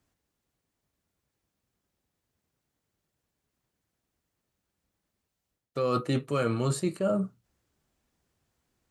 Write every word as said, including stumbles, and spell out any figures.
Todo tipo de música.